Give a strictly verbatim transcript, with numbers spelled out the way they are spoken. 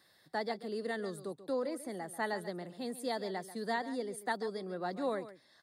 Batalla que libran los doctores en las salas de emergencia de la ciudad y el estado de Nueva York